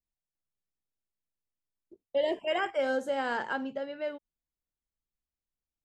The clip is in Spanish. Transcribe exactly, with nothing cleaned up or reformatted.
Pero espérate, o sea, a mí también me gusta.